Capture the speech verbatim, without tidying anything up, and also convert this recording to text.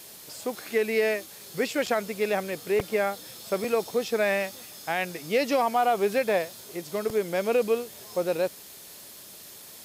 सुख के लिए, विश्व शांति के लिए हमने प्रे किया, सभी लोग खुश रहें। एंड ये जो हमारा विजिट है, it's going to be memorable for the rest